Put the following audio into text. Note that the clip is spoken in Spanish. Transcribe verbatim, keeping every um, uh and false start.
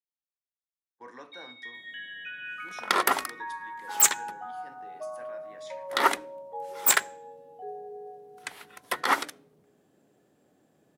Por lo tanto, no es un motivo de explicación del origen de esta radiación.